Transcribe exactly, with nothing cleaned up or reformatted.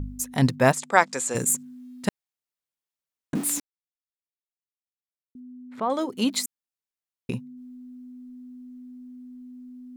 and best practices. Follow each